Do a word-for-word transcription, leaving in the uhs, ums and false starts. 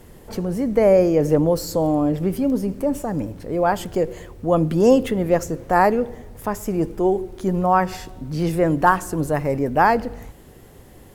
Tínhamos ideias, emoções, vivíamos intensamente. Eu acho que o ambiente universitário facilitou que nós desvendássemos a realidade.